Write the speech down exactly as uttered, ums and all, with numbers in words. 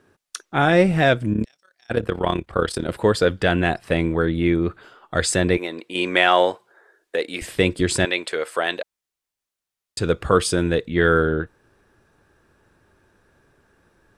I have never added the wrong person. Of course, I've done that thing where you are sending an email that you think you're sending to a friend to the person that you're